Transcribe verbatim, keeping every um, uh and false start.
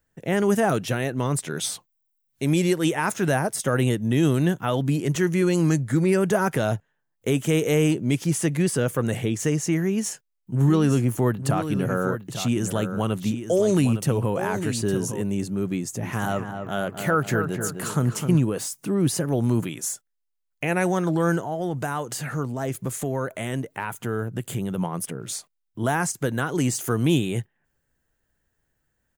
and without giant monsters. Immediately after that, starting at noon, I'll be interviewing Megumi Odaka, aka Miki Sagusa from the Heisei series. Really looking forward to talking really to her. To talking she is like one of the only like Toho only actresses Toho in these movies to have, have a character, character that's, that's continuous con- through several movies. And I want to learn all about her life before and after The King of the Monsters. Last but not least for me,